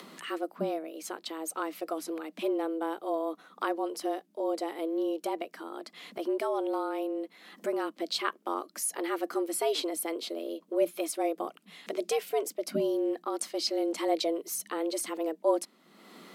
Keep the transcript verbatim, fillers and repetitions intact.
have a query such as I've forgotten my PIN number or I want to order a new debit card, they can go online, bring up a chat box and have a conversation essentially with this robot. But the difference between artificial intelligence and just having a auto